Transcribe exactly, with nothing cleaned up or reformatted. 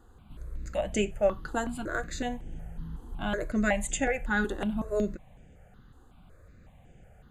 It's got a deep pore cleansing action, and it combines cherry powder and jojoba.